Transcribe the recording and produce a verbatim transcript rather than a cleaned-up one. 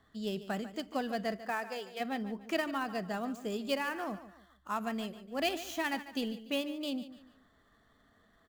யை பறித்துக் கொள்வதற்காக எவன் உக்கிரமாக தவம் செய்கிறானோ அவனை ஒரே க்ஷணத்தில் பெண்ணின்